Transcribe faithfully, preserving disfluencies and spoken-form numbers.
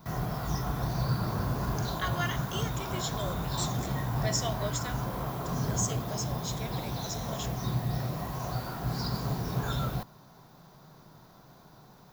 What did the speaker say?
Agora, e aqueles nomes? O pessoal gosta muito. Eu sei que o pessoal diz que é brega, mas eu não acho muito.